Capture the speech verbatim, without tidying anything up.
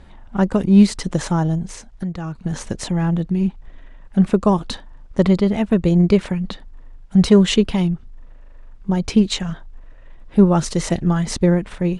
I got used to the silence and darkness that surrounded me, and forgot that it had ever been different, until she came, my teacher, who was to set my spirit free.